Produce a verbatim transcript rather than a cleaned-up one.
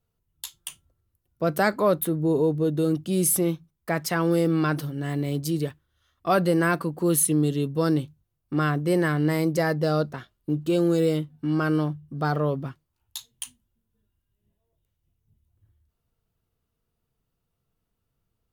Port Harcourt bụ obodo nke ise kacha nwee mmadụ na Naịjirịa. Ọ dị n'akụkụ osimiri Bonny ma dị na Niger Delta nke nwere mmanụ bara ụba.